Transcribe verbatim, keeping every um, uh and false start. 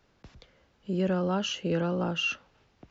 ералаш ералаш